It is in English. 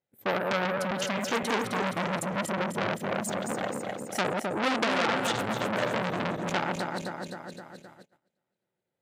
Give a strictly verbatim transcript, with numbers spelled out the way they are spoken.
for to be transferred to a student and to listen to the rest of the So, so one of the options.